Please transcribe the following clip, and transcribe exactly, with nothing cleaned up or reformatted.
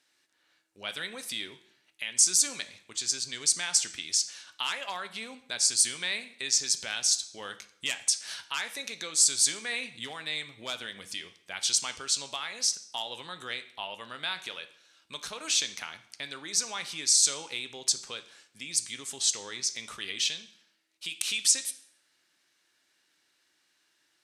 Weathering with You, and Suzume, which is his newest masterpiece. I argue that Suzume is his best work yet. I think it goes Suzume, Your Name, Weathering with You. That's just my personal bias. All of them are great. All of them are immaculate. Makoto Shinkai, and the reason why he is so able to put these beautiful stories in creation, he keeps it